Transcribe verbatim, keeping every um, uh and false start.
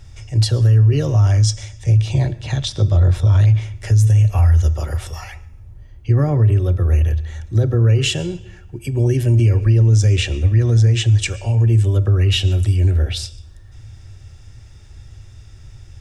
until they realize they can't catch the butterfly because they are the butterfly. You're already liberated. Liberation will even be a realization, the realization that you're already the liberation of the universe.